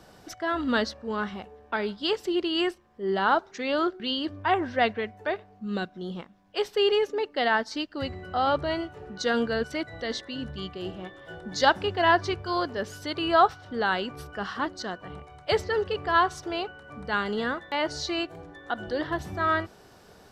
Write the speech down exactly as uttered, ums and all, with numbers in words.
उसका मजमूआ है और ये सीरीज लव, थ्रिल, ग्रीफ और रेग्रेट पर मबनी है। इस सीरीज में कराची को एक अर्बन जंगल से तशबीह दी गई है, जबकि कराची को द सिटी ऑफ लाइट्स कहा जाता है। इस फिल्म की कास्ट में दानिया, फैज शेख, अब्दुल हसन,